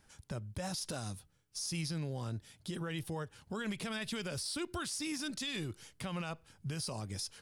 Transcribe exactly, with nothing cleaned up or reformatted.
the best of season one. Get ready for it. We're going to be coming at you with a super season two coming up this August.